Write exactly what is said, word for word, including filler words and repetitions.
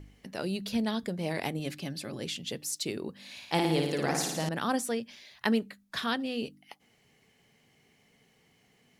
though. You cannot compare any of Kim's relationships to any of the rest of them. And honestly, I mean, Kanye